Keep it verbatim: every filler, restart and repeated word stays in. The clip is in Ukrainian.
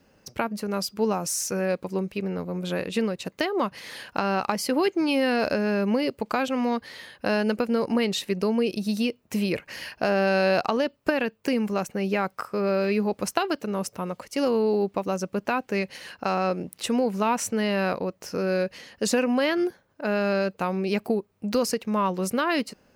Справді у нас була з Павлом Піменовим вже жіноча тема, а сьогодні ми покажемо, напевно, менш відомий її твір. Але перед тим, власне, як його поставити наостанок, хотіла у Павла запитати, чому, власне, от Жермен, там, яку досить мало знають,